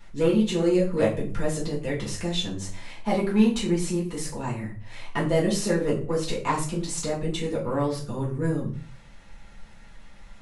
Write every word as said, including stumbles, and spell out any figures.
Lady Julia, who had been present at their discussions, had agreed to receive the squire, and then a servant was to ask him to step into the Earl's own room.